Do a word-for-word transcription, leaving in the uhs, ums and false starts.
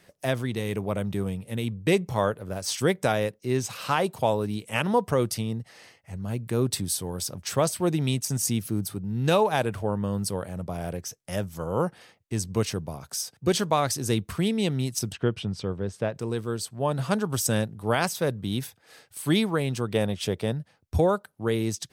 every day to what I'm doing. And a big part of that strict diet is high quality animal protein and my go-to source of trustworthy meats and seafoods with no added hormones or antibiotics ever is ButcherBox. ButcherBox is a premium meat subscription service that delivers one hundred percent grass-fed beef, free-range organic chicken, pork raised